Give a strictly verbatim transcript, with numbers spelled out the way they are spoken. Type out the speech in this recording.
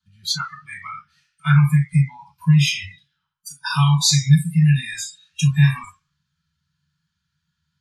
to do separately, but I don't think people appreciate how significant it is to have